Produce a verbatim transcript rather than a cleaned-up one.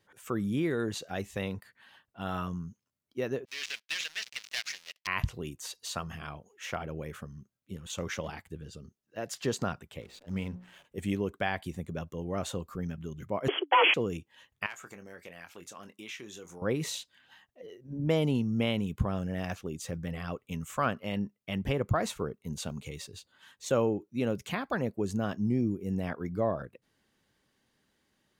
for years, I think, um, yeah, there's a, there's a misconception that athletes somehow shied away from, you know, social activism. That's just not the case. I mean, if you look back, you think about Bill Russell, Kareem Abdul-Jabbar, especially African-American athletes on issues of race. Many, many prominent athletes have been out in front and and paid a price for it in some cases. So, you know, Kaepernick was not new in that regard.